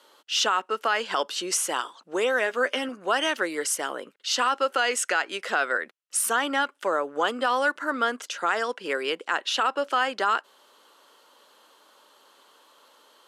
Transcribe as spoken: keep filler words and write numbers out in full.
Shopify helps you sell. Wherever and whatever you're selling, Shopify's got you covered. Sign up for a one dollar per month trial period at Shopify dot com.